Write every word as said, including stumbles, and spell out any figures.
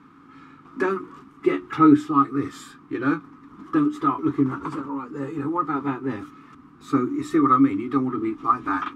Don't get close like this, you know. Don't start looking at, is that all right there? You know, what about that there? So you see what I mean? You don't want to be like that.